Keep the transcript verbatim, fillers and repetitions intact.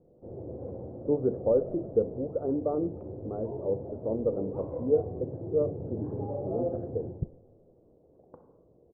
So wird häufig der Bugeinband, meist aus besonderem Papier, extra für die Funktion erstellt.